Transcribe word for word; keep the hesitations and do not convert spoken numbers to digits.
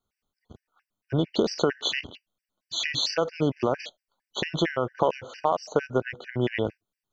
When he kissed her cheek, she suddenly blushed, changing her color faster than the chameleon.